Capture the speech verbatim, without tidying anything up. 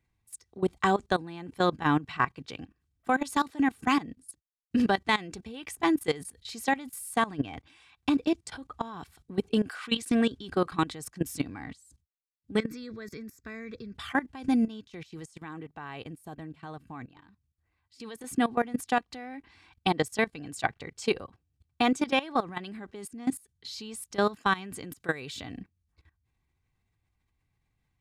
without the landfill-bound packaging for herself and her friends. But then, to pay expenses, she started selling it, and it took off with increasingly eco-conscious consumers. Lindsay was inspired in part by the nature she was surrounded by in Southern California. She was a snowboard instructor and a surfing instructor, too. And today, while running her business, she still finds inspiration.